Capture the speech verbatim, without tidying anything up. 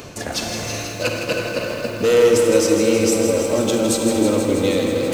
Destra, sinistra, oggi non si litigano più niente.